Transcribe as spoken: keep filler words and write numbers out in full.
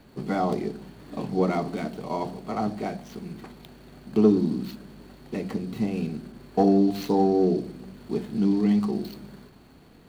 value of what I've got to offer, but I've got some blues that contain old soul with new wrinkles